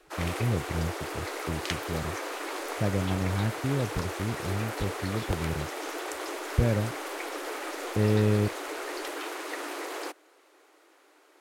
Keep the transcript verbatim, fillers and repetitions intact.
Gente de tránsito, sí, si quieres. O sea, que manejar aquí de por sí es un poquillo peligroso. Pero, eh,